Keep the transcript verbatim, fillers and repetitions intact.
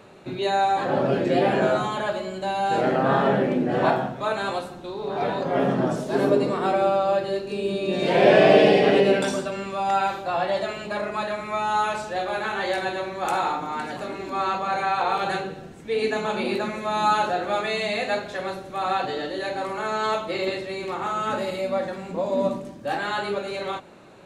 चरणारविंद अर्पणमस्तु। गणपति महाराज की चरणकृतं वा कायजं कर्मजं वा श्रवणनयनजं वा मानसं वा पराधं स्फीतमभीतं वा सर्वमेतक्षमस्वा। जय जय करुणाब्धे श्री महादेव शंभो गणाधिपति नमः।